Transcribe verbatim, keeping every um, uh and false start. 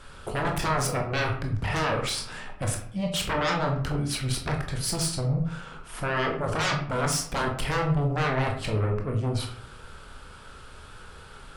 Quantiles are mapped in pairs, as each belonging to its respective system, for without this there can be no accurate or useful